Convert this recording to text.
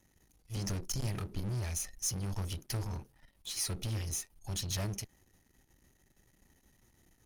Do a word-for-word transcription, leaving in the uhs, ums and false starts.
Vi do tiel opinias, sinjoro Viktoro? Ŝi sopiris, ruĝiĝante.